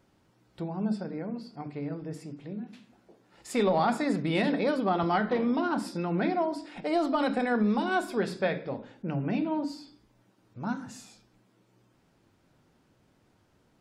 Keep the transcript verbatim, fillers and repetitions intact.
¿Tú amas a Dios aunque Él disciplina? Si lo haces bien, ellos van a amarte más, no menos. Ellos van a tener más respeto, no menos, más.